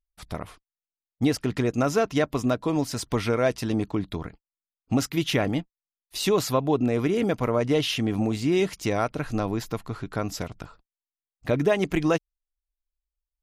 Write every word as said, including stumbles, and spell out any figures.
авторов. Несколько лет назад я познакомился с пожирателями культуры. Москвичами, все свободное время проводящими в музеях, театрах, на выставках и концертах. Когда они пригласили